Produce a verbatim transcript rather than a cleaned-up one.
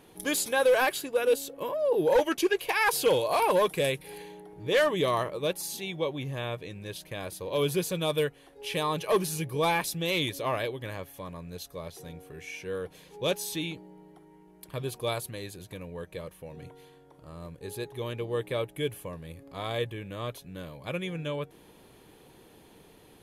This nether actually led us, oh, over to the castle. Oh, okay. There we are. Let's see what we have in this castle. Oh, is this another challenge? Oh, this is a glass maze. All right, we're going to have fun on this glass thing for sure. Let's see how this glass maze is going to work out for me. Um, is it going to work out good for me? I do not know. I don't even know what...